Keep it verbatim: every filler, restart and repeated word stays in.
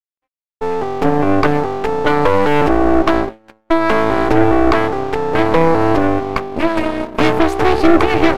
Wir versprechen dir hier